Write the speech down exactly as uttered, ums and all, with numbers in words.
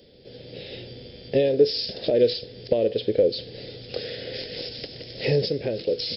And this, I just bought it just because. And some pamphlets.